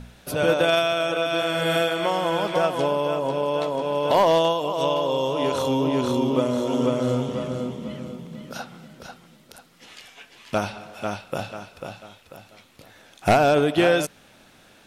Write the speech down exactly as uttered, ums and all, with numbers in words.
به در ما دوای خوی خوبم. به به به هرگز